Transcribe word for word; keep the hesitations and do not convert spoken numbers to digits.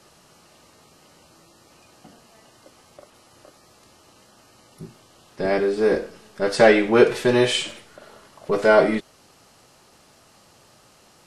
That is it. That's how you whip finish without using